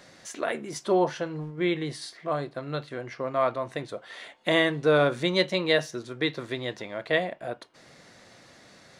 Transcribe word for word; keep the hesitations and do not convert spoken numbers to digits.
slight distortion, really slight. I'm not even sure. No, I don't think so. And uh, vignetting, yes, there's a bit of vignetting, okay? At